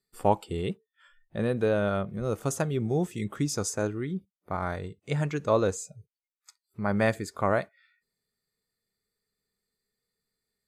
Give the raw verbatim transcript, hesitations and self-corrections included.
four K. And then the you know the first time you move, you increase your salary by eight hundred dollars. My math is correct.